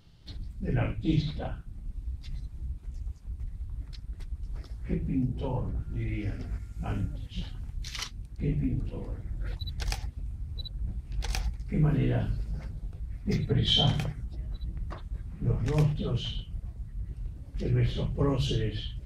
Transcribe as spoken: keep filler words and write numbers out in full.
del artista. ¿Qué pintor, dirían antes? ¿Qué pintor? ¿Qué manera de expresar los rostros de nuestros próceres